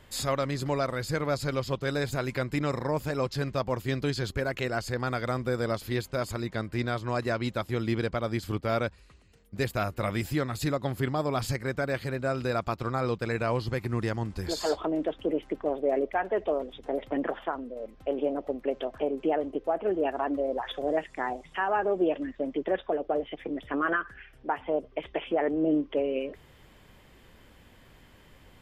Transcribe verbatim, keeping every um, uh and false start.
Ahora mismo las reservas en los hoteles alicantinos roza el ochenta por ciento y se espera que la semana grande de las fiestas alicantinas no haya habitación libre para disfrutar de esta tradición. Así lo ha confirmado la secretaria general de la patronal hotelera Osbec, Nuria Montes. Los alojamientos turísticos de Alicante, todos los hoteles están rozando el lleno completo. El día veinticuatro, el día grande de las obras, cae sábado, viernes veintitrés, con lo cual ese fin de semana va a ser especialmente